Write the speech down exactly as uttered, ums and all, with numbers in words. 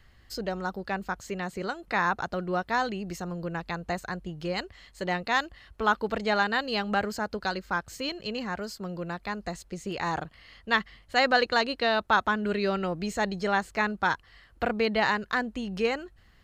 sudah melakukan vaksinasi lengkap atau dua kali bisa menggunakan tes antigen, sedangkan pelaku perjalanan yang baru satu kali vaksin ini harus menggunakan tes P C R. Nah, saya balik lagi ke Pak Panduryono, bisa dijelaskan Pak, perbedaan antigen